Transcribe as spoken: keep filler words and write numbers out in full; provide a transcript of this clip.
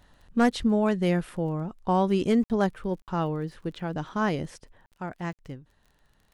Much more, therefore, all the intellectual powers which are the highest are active.